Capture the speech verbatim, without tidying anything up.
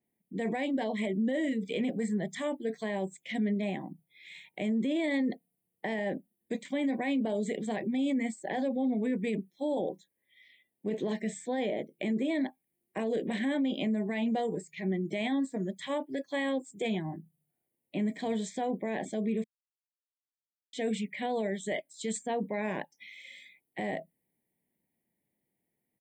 the rainbow had moved and it was in the top of the clouds coming down. And then uh, between the rainbows, it was like me and this other woman, we were being pulled with like a sled. And then I looked behind me and the rainbow was coming down from the top of the clouds down. And the colors are so bright, so beautiful. It shows you colors that's just so bright. Uh,